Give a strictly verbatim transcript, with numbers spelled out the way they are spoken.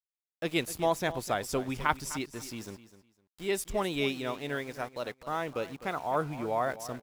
again, small sample size, so we have to see it this season. He is twenty-eight, you know, entering his athletic prime, but you kind of are who you are at some